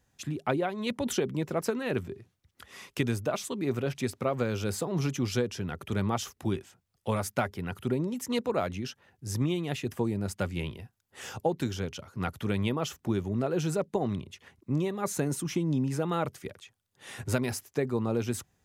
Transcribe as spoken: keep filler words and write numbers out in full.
a ja niepotrzebnie tracę nerwy. Kiedy zdasz sobie wreszcie sprawę, że są w życiu rzeczy, na które masz wpływ oraz takie, na które nic nie poradzisz, zmienia się twoje nastawienie. O tych rzeczach, na które nie masz wpływu, należy zapomnieć. Nie ma sensu się nimi zamartwiać. Zamiast tego należy